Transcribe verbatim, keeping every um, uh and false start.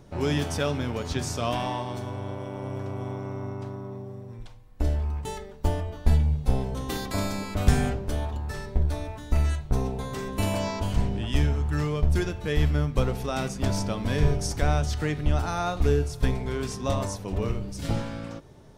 Will you tell me what you saw? You grew up through the pavement, butterflies in your stomach, sky scraping your eyelids, fingers lost for words.